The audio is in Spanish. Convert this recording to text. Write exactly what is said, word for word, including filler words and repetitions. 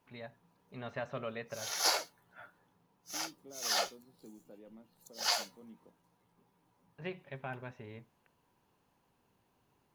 y no sea solo letras. Sí, claro, entonces te gustaría más que fuera sinfónico. Sí, es algo así.